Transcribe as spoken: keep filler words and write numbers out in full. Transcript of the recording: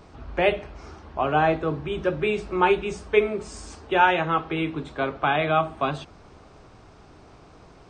पेट। Alright, तो be the beast mighty Spinks क्या यहाँ पे कुछ कर पाएगा फर्स्ट?